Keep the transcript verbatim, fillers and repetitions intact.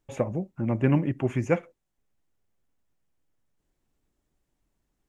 cerveau, on a des nombres hypophysaires.